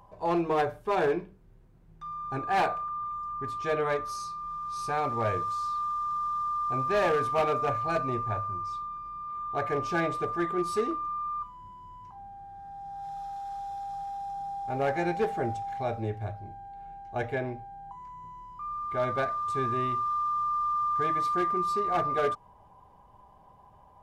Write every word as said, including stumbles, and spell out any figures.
on my phone an app which generates sound waves. And there is one of the Chladni patterns. I can change the frequency and I get a different Chladni pattern. I can go back to the previous frequency. I can go to